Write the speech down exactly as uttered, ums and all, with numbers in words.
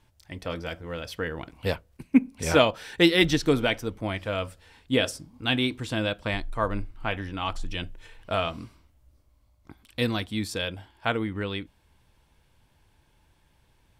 I can tell exactly where that sprayer went. Yeah. yeah. So it, it just goes back to the point of, yes, ninety-eight percent of that plant, carbon, hydrogen, oxygen. Um, and like you said, how do we really